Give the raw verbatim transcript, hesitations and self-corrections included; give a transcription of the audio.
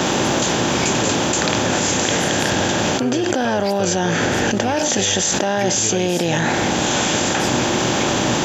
дикая роза двадцать шестая серия.